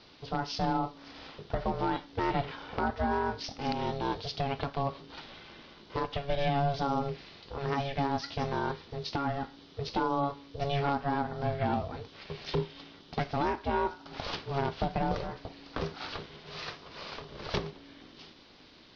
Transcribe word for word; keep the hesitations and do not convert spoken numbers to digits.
just want to sell the purple matted hard drives, and uh, just doing a couple after videos on on how you guys can uh, install your, install the new hard drive and remove your old one. Take the laptop, we're gonna flip it over.